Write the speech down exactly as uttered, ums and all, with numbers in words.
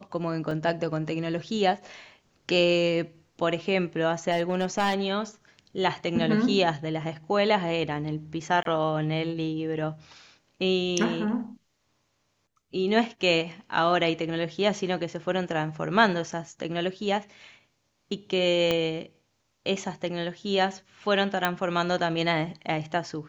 como en contacto con tecnologías, que, por ejemplo, hace algunos años las tecnologías uh-huh. de las escuelas eran el pizarrón, el libro, y, uh-huh. y no es que ahora hay tecnologías, sino que se fueron transformando esas tecnologías y que esas tecnologías fueron transformando también a, a esta su,